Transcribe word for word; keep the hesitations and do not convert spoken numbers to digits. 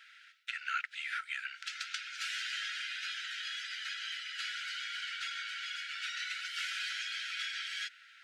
cannot be forgiven.